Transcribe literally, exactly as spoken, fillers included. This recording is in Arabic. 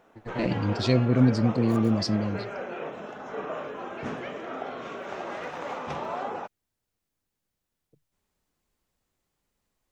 يعني انت شايف بيراميدز ممكن يعمل ايه مع سان داونز؟